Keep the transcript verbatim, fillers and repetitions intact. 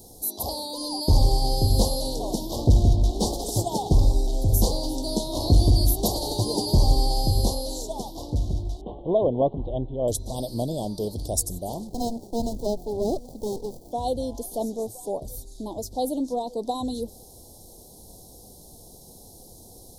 Hello and welcome to N P R's Planet Money. I'm David Kestenbaum. And I'm Anna Global. Today is Friday, December fourth. And that was President Barack Obama. You